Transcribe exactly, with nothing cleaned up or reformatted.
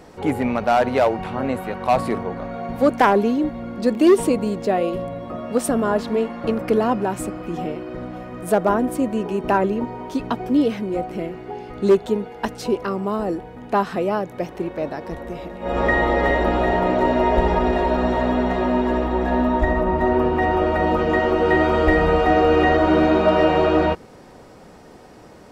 की जिम्मेदारियां उठाने से कासिर होगा। वो तालीम जो दिल से दी जाए वो समाज में इनकलाब ला सकती है। ज़बान से दी गई तालीम की अपनी अहमियत है, लेकिन अच्छे आमाल ताहयात बेहतरी पैदा करते हैं।